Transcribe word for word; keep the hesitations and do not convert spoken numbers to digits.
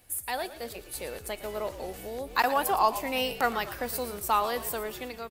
I like this shape too. It's like a little oval. I want to alternate from like crystals and solids, so we're just gonna go